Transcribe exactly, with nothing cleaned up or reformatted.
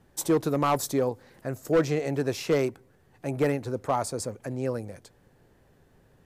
steel to the mild steel and forging it into the shape and getting it to the process of annealing it.